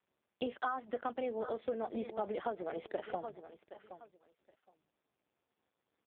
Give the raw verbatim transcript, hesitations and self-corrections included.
If asked, the company will also not list public housing on its platform.